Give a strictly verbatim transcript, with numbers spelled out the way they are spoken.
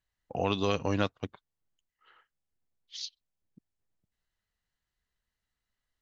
Orada oynatmak